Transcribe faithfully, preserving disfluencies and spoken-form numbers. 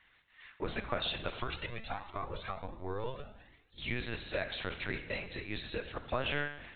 was the question. The first thing we talked about was how the world uses sex for three things. It uses it for pleasure,